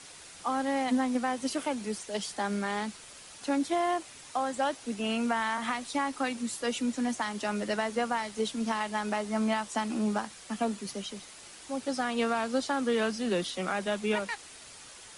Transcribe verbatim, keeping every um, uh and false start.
آره زنگ ورزش رو خیلی دوست داشتم من، چون که آزاد بودیم و هر کی هر کاری دوست داشت میتونست انجام بده. بعضیا ورزش میکردن، بعضیا میرفتن اون و خیلی دوست داشتم. ما که زنگ ورزش هم ریاضی داشتیم، ادبیات.